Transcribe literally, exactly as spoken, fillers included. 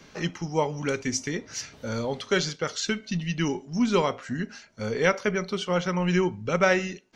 et pouvoir vous la tester. Euh, en tout cas, j'espère que cette petite vidéo vous aura plu. Euh, et à très bientôt sur la chaîne en vidéo. Bye bye!